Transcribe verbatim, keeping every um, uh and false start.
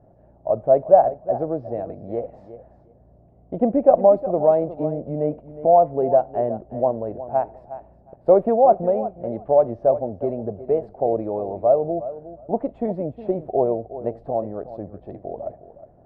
I'd take that as a resounding yes. You can pick up most of the range in unique five litre and one litre packs. So if you're like me and you pride yourself on getting the best quality oil available, look at choosing cheap oil next time you're at Super Cheap Auto.